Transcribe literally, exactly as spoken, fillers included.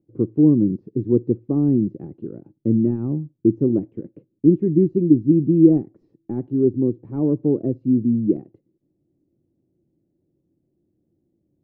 Performance is what defines Acura, and now it's electric. Introducing the Z D X, Acura's most powerful S U V yet.